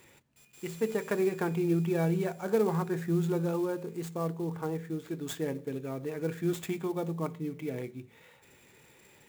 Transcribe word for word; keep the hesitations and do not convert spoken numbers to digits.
इस पर चेक करेंगे कंटिन्यूटी आ रही है। अगर वहाँ पे फ्यूज़ लगा हुआ है तो इस तार को उठाएं, फ्यूज़ के दूसरे एंड पे लगा दें। अगर फ्यूज़ ठीक होगा तो कंटिन्यूटी आएगी।